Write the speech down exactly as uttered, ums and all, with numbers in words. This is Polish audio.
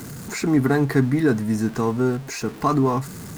Wziąwszy mi w rękę bilet wizytowy, przepadła